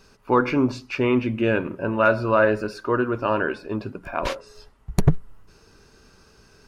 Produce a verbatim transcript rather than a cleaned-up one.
Fortunes change again, and Lazuli is escorted with honors into the palace.